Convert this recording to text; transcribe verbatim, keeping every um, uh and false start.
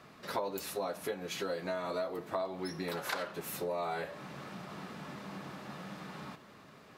call this fly finished right now. That would probably be an effective fly.